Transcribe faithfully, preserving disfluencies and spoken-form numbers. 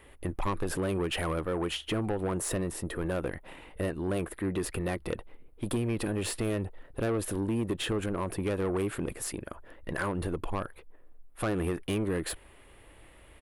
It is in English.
In pompous language, however, which jumbled one sentence into another, and at length grew disconnected, he gave me to understand that I was to lead the children altogether away from the casino and out into the park. Finally, his anger exploded.